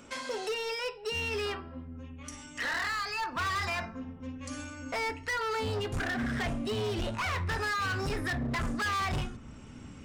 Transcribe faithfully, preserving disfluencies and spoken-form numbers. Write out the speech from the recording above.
Дили-дили, крали-вали. Это мы не проходили, это нам не задавали.